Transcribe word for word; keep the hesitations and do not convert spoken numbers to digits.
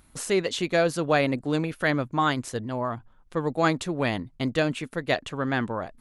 See that she goes away in a gloomy frame of mind, said Nora, for we're going to win, and don't you forget to remember it.